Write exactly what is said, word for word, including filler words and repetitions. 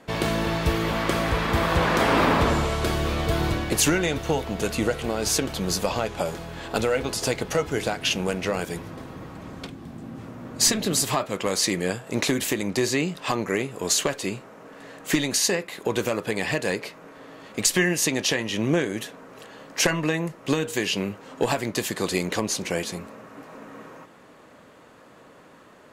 It's really important that you recognise symptoms of a hypo and are able to take appropriate action when driving. Symptoms of hypoglycemia include feeling dizzy, hungry or sweaty, feeling sick or developing a headache, experiencing a change in mood, trembling, blurred vision or having difficulty in concentrating.